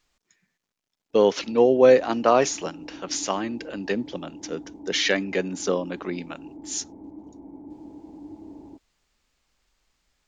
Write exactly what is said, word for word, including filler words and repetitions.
Both Norway and Iceland have signed and implemented the Schengen Zone Agreements.